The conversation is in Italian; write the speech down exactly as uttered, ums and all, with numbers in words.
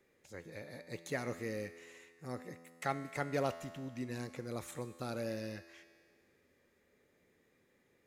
È, è chiaro che, no, che cam- cambia l'attitudine anche nell'affrontare.